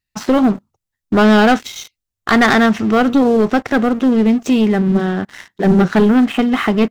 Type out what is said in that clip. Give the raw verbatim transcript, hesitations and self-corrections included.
عصرهم، ما نعرفش. أنا أنا ف برضه فاكرة برضه يا بنتي لمّا لمّا خلّونا نحل حاجات